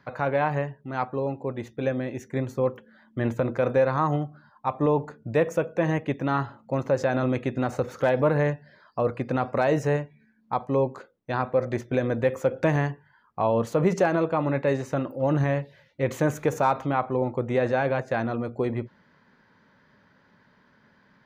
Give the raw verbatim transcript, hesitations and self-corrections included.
रखा गया है। मैं आप लोगों को डिस्प्ले में स्क्रीनशॉट मेंशन कर दे रहा हूं। आप लोग देख सकते हैं कितना कौन सा चैनल में कितना सब्सक्राइबर है और कितना प्राइस है। आप लोग यहां पर डिस्प्ले में देख सकते हैं और सभी चैनल का मोनेटाइजेशन ऑन है। एडसेंस के साथ में आप लोगों को दिया जाएगा। चैनल में कोई भी